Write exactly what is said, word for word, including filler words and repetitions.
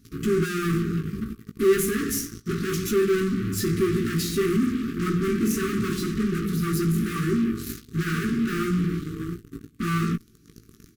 to the A S X, the Australian Security Exchange, on twenty-seventh of September two thousand five, that um, uh,